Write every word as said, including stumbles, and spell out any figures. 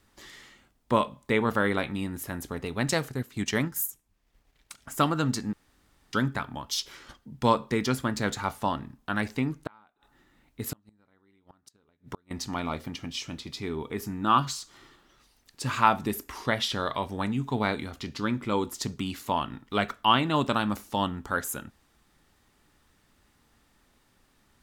But they were very like me in the sense where they went out for their few drinks. Some of them didn't drink that much, but they just went out to have fun. And I think that is something that I really want to like bring into my life in twenty twenty-two, is not to have this pressure of when you go out, you have to drink loads to be fun. Like, I know that I'm a fun person.